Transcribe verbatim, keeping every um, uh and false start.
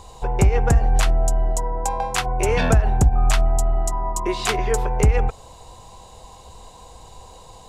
For everybody, everybody, this shit here for everybody.